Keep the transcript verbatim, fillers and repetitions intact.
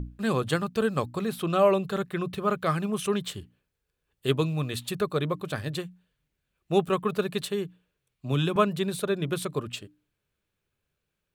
ଜଣେ ଅଜାଣତରେ ନକଲି ସୁନା ଅଳଙ୍କାର କିଣୁଥିବାର କାହାଣୀ ମୁଁ ଶୁଣିଛି, ଏବଂ ମୁଁ ନିଶ୍ଚିତ କରିବାକୁ ଚାହେଁ ଯେ ମୁଁ ପ୍ରକୃତରେ କିଛି ମୂଲ୍ୟବାନ ଜିନିଷରେ ନିବେଶ କରୁଛି।